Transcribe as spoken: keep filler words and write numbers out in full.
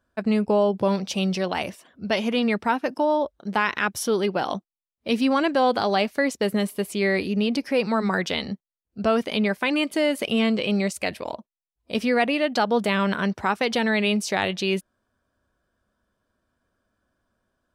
revenue goal won't change your life, but hitting your profit goal, that absolutely will. If you want to build a life-first business this year, you need to create more margin, both in your finances and in your schedule. If you're ready to double down on profit-generating strategies,